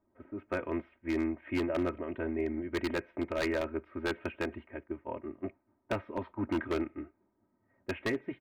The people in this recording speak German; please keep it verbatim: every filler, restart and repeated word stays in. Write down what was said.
Das ist bei uns wie in vielen anderen Unternehmen über die letzten drei Jahre zur Selbstverständlichkeit geworden. Und das aus guten Gründen. Da stellt sich